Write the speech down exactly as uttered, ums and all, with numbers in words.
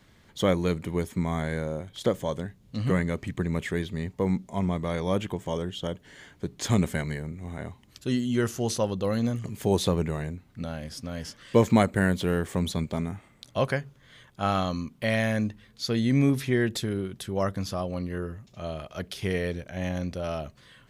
So I lived with my uh, stepfather mm-hmm. growing up. He pretty much raised me. But on my biological father's side, a ton of family in Ohio. So you're full Salvadorian then? I'm full Salvadorian. Nice, nice. Both my parents are from Santana. Okay. Um, and so you moved here to, to Arkansas when you're uh, a kid. And uh,